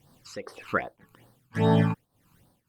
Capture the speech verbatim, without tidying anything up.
sixth fret.